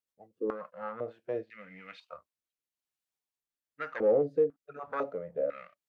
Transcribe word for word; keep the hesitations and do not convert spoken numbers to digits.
本当だ、同じページ今見ました。なんかもう温泉テーマパークみたいな